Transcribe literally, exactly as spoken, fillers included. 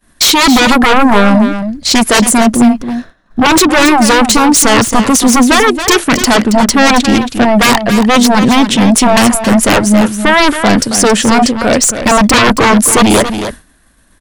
She had better go alone, she said simply. Winterbourne observed to himself that this was a very different type of maternity from that of the vigilant matrons who massed themselves in the forefront of social intercourse in the dark old city.